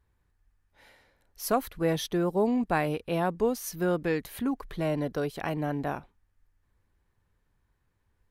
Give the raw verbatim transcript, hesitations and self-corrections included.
Softwarestörung bei Airbus wirbelt Flugpläne durcheinander.